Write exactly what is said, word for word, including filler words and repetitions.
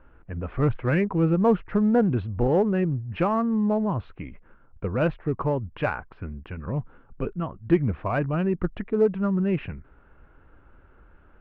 In the first rank was a most tremendous bull named John Moloski. The rest were called Jacks in general, but not dignified by any particular denomination.